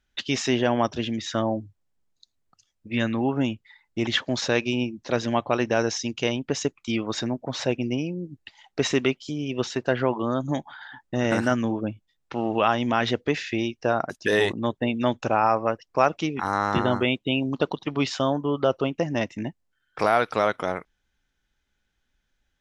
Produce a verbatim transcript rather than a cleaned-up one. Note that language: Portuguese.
que seja uma transmissão via nuvem, eles conseguem trazer uma qualidade assim que é imperceptível. Você não consegue nem perceber que você está jogando eh, na nuvem. Pô, a imagem é perfeita, tipo, Sei. não tem, não trava. Claro que Ah, também tem muita contribuição do, da tua internet, né? claro, claro, claro.